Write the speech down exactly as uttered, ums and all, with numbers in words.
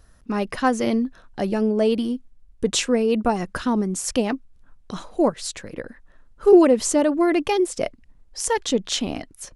My cousin, a young lady, betrayed by a common scamp, a horse trader. Who would have said a word against it? Such a chance.